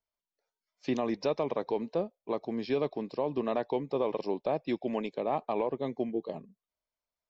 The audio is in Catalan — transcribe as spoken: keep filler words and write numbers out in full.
Finalitzat el recompte, la Comissió de Control donarà compte del resultat i ho comunicarà a l'òrgan convocant.